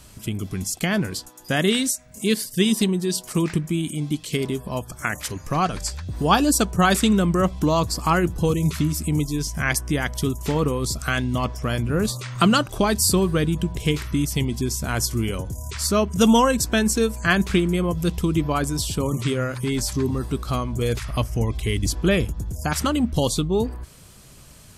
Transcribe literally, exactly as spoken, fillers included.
fingerprint scanners. That is, if these images prove to be indicative of the actual products. While a surprising number of blogs are reporting these images as the actual photos and not renders, I'm not quite so ready to take these images as real. So the more expensive and premium of the two devices shown here is rumored to come with a four K display. That's not impossible.